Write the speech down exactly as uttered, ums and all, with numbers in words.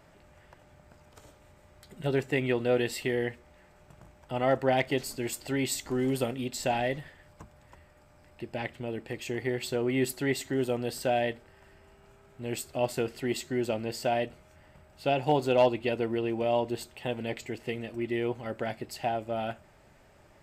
Another thing you'll notice here, on our brackets, there's three screws on each side. Get back to my other picture here. So we use three screws on this side, and there's also three screws on this side. So that holds it all together really well, just kind of an extra thing that we do. Our brackets have uh,